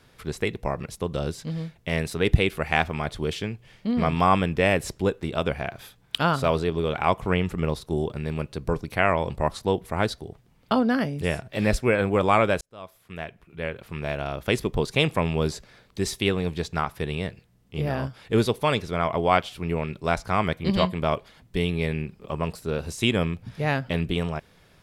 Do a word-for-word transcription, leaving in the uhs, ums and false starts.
for the State Department, still does. Mm-hmm. And so they paid for half of my tuition. Mm. My mom and dad split the other half. Ah. So I was able to go to Al Kareem for middle school and then went to Berkeley Carroll and Park Slope for high school. Oh, nice. Yeah. And that's where and where a lot of that stuff from that, that from that uh, Facebook post came from, was this feeling of just not fitting in. You yeah. know, it was so funny because when I, I watched when you were on Last Comic and you were mm-hmm. talking about being in amongst the Hasidim yeah. and being like,